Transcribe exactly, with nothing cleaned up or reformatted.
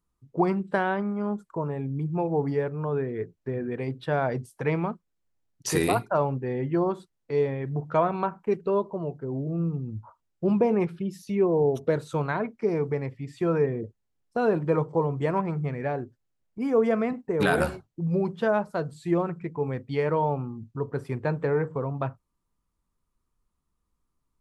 cincuenta años con el mismo gobierno de, de derecha extrema. ¿Qué Sí, pasa? Donde ellos eh, buscaban más que todo como que un, un beneficio personal que beneficio de, o sea, de, de los colombianos en general. Y obviamente, obviamente claro. muchas acciones que cometieron los presidentes anteriores fueron bastante